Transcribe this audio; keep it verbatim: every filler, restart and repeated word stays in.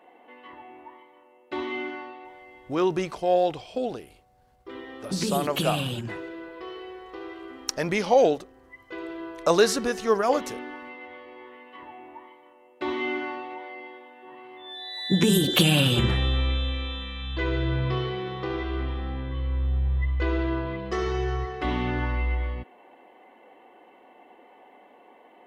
will be called holy, the Son of God. And behold, Elizabeth, your relative, be game.